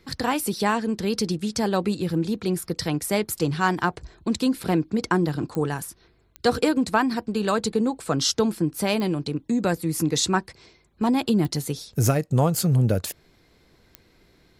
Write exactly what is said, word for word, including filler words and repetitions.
Nach dreißig Jahren drehte die Vita-Lobby ihrem Lieblingsgetränk selbst den Hahn ab und ging fremd mit anderen Colas. Doch irgendwann hatten die Leute genug von stumpfen Zähnen und dem übersüßen Geschmack. Man erinnerte sich. Seit neunzehnhundert